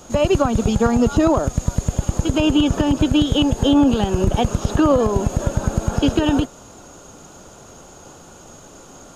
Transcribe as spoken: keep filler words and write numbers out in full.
Baby going to be during the tour? The baby is going to be in England at school. She's going to be